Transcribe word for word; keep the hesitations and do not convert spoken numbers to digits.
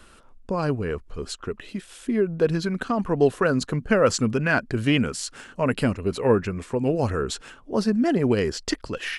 By way of postscript, he feared that his incomparable friend's comparison of the gnat to Venus, on account of its origin from the waters, was in many ways ticklish,